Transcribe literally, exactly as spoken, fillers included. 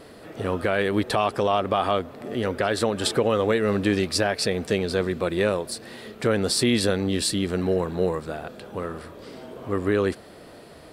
You know, guy, we talk a lot about how, you know, guys don't just go in the weight room and do the exact same thing as everybody else. During the season, you see even more and more of that, where we're really